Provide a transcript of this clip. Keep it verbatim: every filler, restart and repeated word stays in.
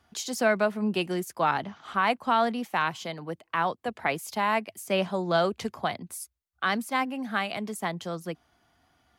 DeSorbo from Giggly Squad. High quality fashion without the price tag. Say hello to Quince. I'm snagging high-end essentials like